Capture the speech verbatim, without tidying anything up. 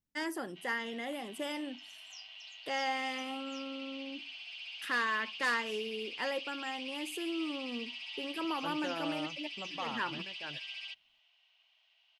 น่าสนใจนะอย่างเช่นแกงขาไก่อะไรประมาณเนี้ยซึ่งปิงก็มองว่ามันมันจะก็ไม่น่ายากลำที่จะทบากไหมในการ